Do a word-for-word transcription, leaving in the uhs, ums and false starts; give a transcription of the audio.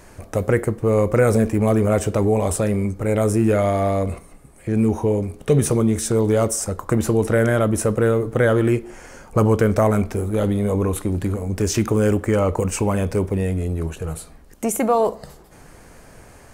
Tá pre, prerazenie tých mladých hráčov, tá vôľa sa im preraziť a jednoducho, to by som od nich chcel viac, ako keby som bol tréner, aby sa pre, prejavili, lebo ten talent, ja vidím obrovský u, tých, u tej šikovnej ruky a korčľovania, to je úplne niekde inde už teraz. Ty si bol